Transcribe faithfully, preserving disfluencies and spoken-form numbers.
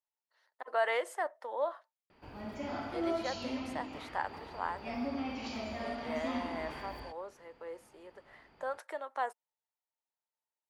Agora esse ator ele já tem um certo status lá, né. Ele é famoso, reconhecido, tanto que no pas